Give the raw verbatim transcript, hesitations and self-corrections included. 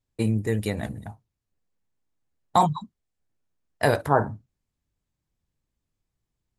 indirgenemiyor. Ama evet, pardon.